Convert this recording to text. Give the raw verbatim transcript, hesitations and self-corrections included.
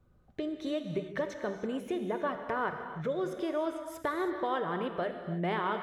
पिंकी एक दिग्गज कंपनी से लगातार रोज के रोज स्पैम कॉल आने पर मैं आग